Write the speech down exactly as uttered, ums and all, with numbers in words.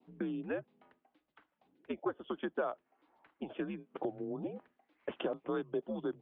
bene che questa società inserita comuni, e che avrebbe pure